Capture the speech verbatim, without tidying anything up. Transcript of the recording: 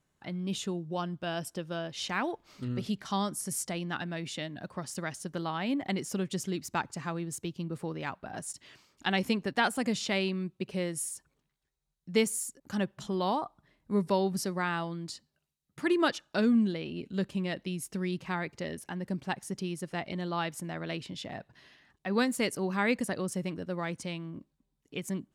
initial one burst of a shout, mm. but he can't sustain that emotion across the rest of the line. And it sort of just loops back to how he was speaking before the outburst. And I think that that's like a shame, because this kind of plot revolves around pretty much only looking at these three characters and the complexities of their inner lives and their relationship. I won't say it's all Harry, because I also think that the writing isn't